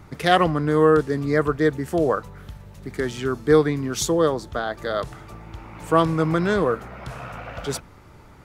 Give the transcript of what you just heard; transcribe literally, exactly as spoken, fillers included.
cattle manure than you ever did before, because you're building your soils back up from the manure. Just